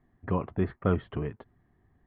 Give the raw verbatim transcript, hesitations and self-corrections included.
He got this close to it.